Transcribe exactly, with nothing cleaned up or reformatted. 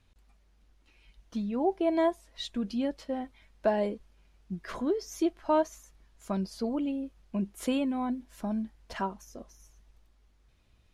Diogenes studierte bei Chrysippos von Soli und Zenon von Tarsos.